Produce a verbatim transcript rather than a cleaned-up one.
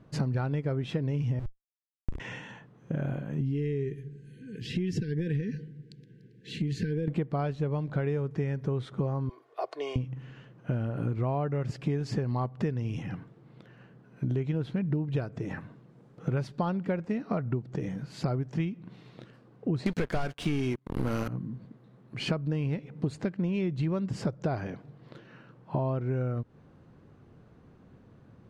समझाने का विषय नहीं है। ये क्षीर सागर है। क्षीर सागर के पास जब हम खड़े होते हैं तो उसको हम अपनी रॉड और स्केल से मापते नहीं हैं, लेकिन उसमें डूब जाते हैं, रसपान करते हैं और डूबते हैं। सावित्री उसी प्रकार की शब्द नहीं है, पुस्तक नहीं, ये जीवंत सत्ता है। और